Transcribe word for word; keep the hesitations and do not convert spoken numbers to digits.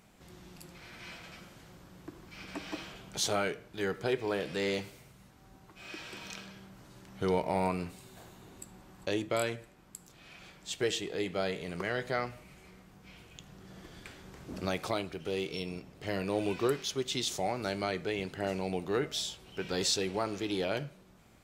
So there are people out there who are on eBay, especially eBay in America, and they claim to be in paranormal groups, which is fine. They may be in paranormal groups, but they see one video